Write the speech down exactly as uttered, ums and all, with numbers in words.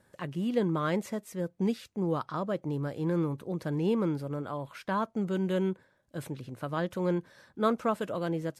agilen Mindsets wird nicht nur ArbeitnehmerInnen und Unternehmen, sondern auch Staaten bündeln, öffentlichen Verwaltungen, Non-Profit-Organisationen